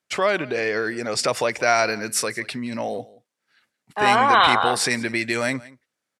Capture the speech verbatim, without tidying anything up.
Troy today, or, you know, stuff like that. And it's like a communal thing ah. that people seem to be doing.